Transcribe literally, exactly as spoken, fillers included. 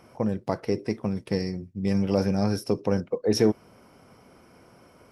con el paquete con el que vienen relacionados esto, por ejemplo, ese